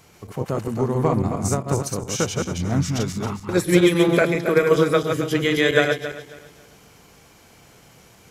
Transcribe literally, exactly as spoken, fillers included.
Kwota wygórowana za to, co przeszedł mężczyzna. To jest minimum takie, które może zadośćuczynienie dać